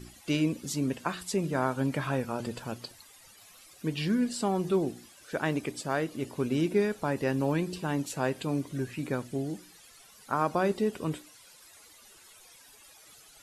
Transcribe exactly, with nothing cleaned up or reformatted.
den sie mit achtzehn Jahren geheiratet hat. Mit Jules Sandeau, für einige Zeit ihr Kollege bei der neuen Kleinzeitung Le Figaro, arbeitet und